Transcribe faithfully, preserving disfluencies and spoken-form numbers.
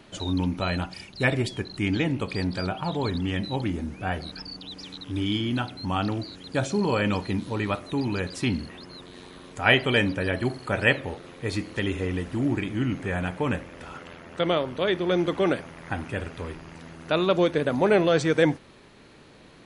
Sunnuntaina järjestettiin lentokentällä avoimien ovien päivä. Niina, Manu ja Suloenokin olivat tulleet sinne. Taitolentäjä Jukka Repo esitteli heille juuri ylpeänä konettaan. Tämä on taitolentokone, hän kertoi. Tällä voi tehdä monenlaisia temppuja.